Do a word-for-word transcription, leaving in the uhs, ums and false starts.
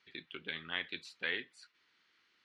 to the United States.